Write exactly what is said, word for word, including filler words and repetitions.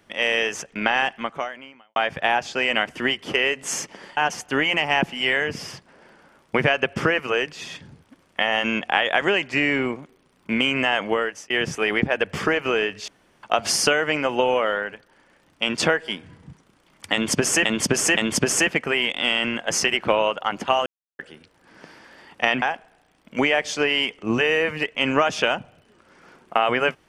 is Matt McCartney, my wife Ashley, and our three kids. Last three and a half years, we've had the privilege, and I, I really do mean that word seriously, we've had the privilege of serving the Lord in Turkey, and, specific, and, specific, and specifically in a city called Antalya, Turkey. And we actually lived in Russia. Uh, we lived